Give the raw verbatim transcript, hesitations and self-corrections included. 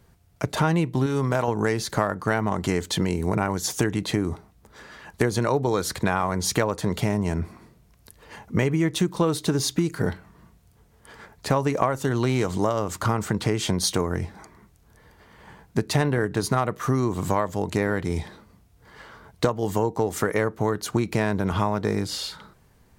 A tiny blue metal race car Grandma gave to me when I was thirty-two. There's an obelisk now in Skeleton Canyon. Maybe you're too close to the speaker. Tell the Arthur Lee of love confrontation story. The tender does not approve of our vulgarity. Double vocal for airports, weekend, and holidays.